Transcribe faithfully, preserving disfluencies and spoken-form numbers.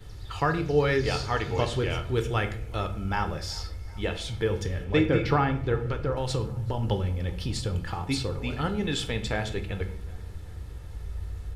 Hardy Boys. Yeah, Hardy Boys. But with yeah. with like uh, malice. Yes, built in. Like they, they're they, trying, they're but they're also bumbling in a Keystone Cops the, sort of the way. The Onion is fantastic, and the